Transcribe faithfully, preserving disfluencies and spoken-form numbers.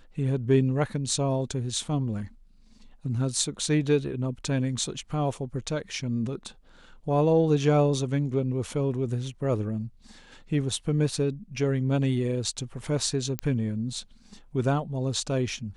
he had been reconciled to his family, and had succeeded in obtaining such powerful protection that, while all the jails of England were filled with his brethren, he was permitted during many years to profess his opinions without molestation.